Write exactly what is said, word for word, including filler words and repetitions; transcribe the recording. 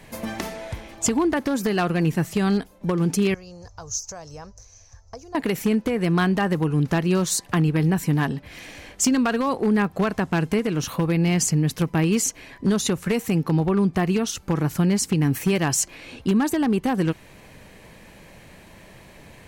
Según datos de la organización Volunteering Australia, hay una creciente demanda de voluntarios a nivel nacional. Sin embargo, una cuarta parte de los jóvenes en nuestro país no se ofrecen como voluntarios por razones financieras y más de la mitad de los